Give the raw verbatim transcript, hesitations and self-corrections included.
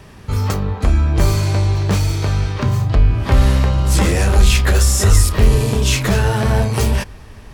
Девочка со спичками.